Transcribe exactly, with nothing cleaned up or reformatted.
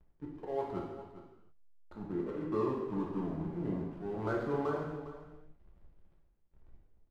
Reported to be able to do meaningful measurements